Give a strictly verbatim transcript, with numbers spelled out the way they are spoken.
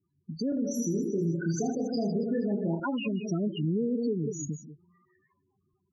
Dorothy est le plus important représentant argentin du néo-tennis.